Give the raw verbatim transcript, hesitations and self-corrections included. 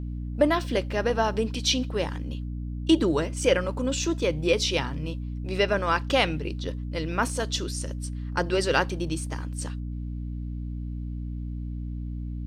Ben Affleck aveva venticinque anni. I due si erano conosciuti a dieci anni, vivevano a Cambridge, nel Massachusetts, a due isolati di distanza.